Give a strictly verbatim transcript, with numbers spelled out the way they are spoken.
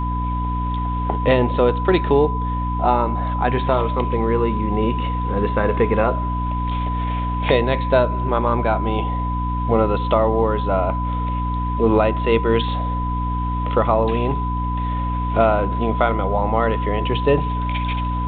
And so it's pretty cool. Um, I just thought it was something really unique, and I decided to pick it up. Okay, next up, my mom got me one of the Star Wars uh, little lightsabers for Halloween. Uh, you can find them at Walmart if you're interested.